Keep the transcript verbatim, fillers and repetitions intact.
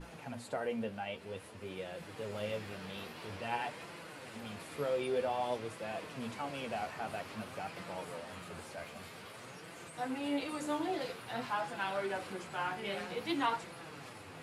kind of starting the night with the, uh, the delay of the meet, did that, I mean, throw you at all? Was that, can you tell me about how that kind of got the ball rolling for the session? I mean, it was only like a half an hour we got pushed back, and it did not